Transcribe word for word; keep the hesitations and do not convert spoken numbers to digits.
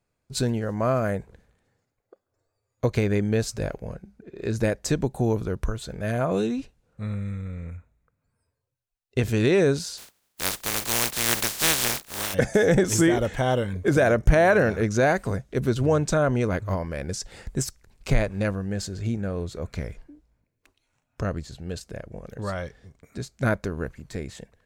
what's in your mind, okay, they missed that one. Is that typical of their personality? Mm. If it is, that's going to go into your decision. Right. Is See, that a pattern? Is that a pattern? Yeah. Exactly. If it's one time, you're like, oh man, this this cat never misses. He knows, okay, probably just missed that one. It's right. Just not their reputation.